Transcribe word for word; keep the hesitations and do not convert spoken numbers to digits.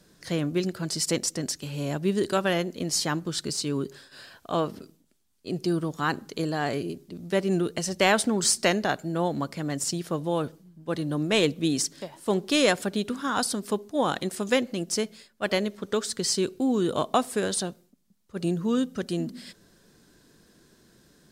creme, hvilken konsistens den skal have. Og vi ved godt, hvordan en shampoo skal se ud. Og en deodorant, eller hvad det nu... Altså, der er jo sådan nogle standardnormer, kan man sige, for hvor, hvor det normalvis ja. fungerer, fordi du har også som forbruger en forventning til, hvordan et produkt skal se ud og opføre sig på din hud, på din